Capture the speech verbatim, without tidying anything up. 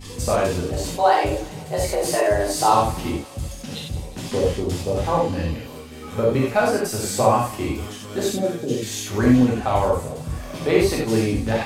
Side of the display is considered a soft key. Go to the help menu. But because it's a soft key, this makes it extremely powerful. Basically, the